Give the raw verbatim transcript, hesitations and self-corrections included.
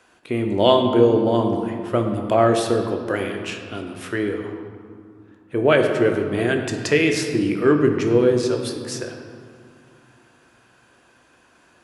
came Long Bill Longley from the Bar Circle branch on the Frio, a wife-driven man to taste the urban joys of success.